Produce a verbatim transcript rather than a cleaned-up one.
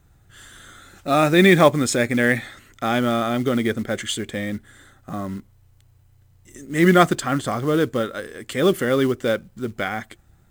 Uh, they need help in the secondary. I'm uh, I'm going to get them Patrick Surtain. Um, maybe not the time to talk about it, but uh, Caleb Farley with that the back